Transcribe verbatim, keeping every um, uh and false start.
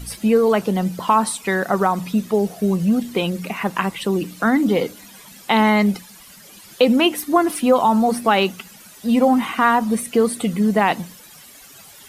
feel like an imposter around people who you think have actually earned it. And it makes one feel almost like you don't have the skills to do that